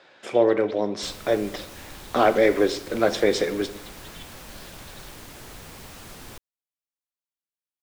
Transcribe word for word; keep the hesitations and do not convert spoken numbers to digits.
Florida once, and uh, it was, let's face it, it was